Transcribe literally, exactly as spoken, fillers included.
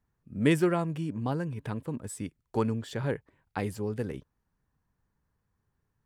ꯃꯤꯖꯣꯔꯥꯝꯒꯤ ꯃꯥꯂꯪ ꯍꯤꯊꯥꯡꯐꯝ ꯑꯁꯤ ꯀꯣꯅꯨꯡ ꯁꯍꯔ ꯑꯥꯏꯖꯣꯜꯗ ꯂꯩ꯫